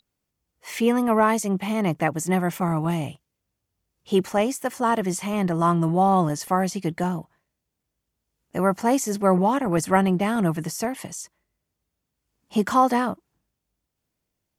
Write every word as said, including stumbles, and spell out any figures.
feeling a rising panic that was never far away. He placed the flat of his hand along the wall as far as he could go. There were places where water was running down over the surface. He called out,